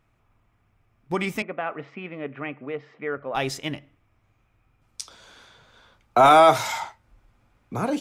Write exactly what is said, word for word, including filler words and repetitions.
What do you think about receiving a drink with spherical ice in it? Uh, not a